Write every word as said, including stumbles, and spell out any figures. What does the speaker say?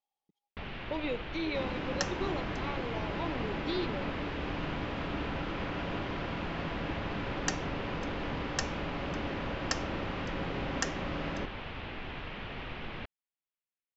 Oh mio Dio, hai buttato con la palla! Oh mio Dio!